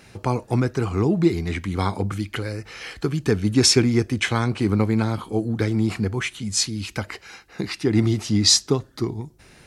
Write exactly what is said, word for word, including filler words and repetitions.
Kopal o metr hlouběji, než bývá obvyklé. To víte, vyděsili je ty články v novinách o údajných neboštících, tak chtěli mít jistotu.